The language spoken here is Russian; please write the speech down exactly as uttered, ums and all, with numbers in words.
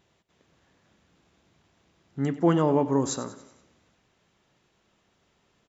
не понял вопроса